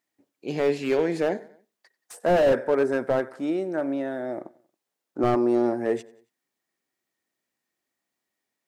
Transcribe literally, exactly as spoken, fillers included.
Em regiões, né? É, por exemplo, aqui na minha, na minha região,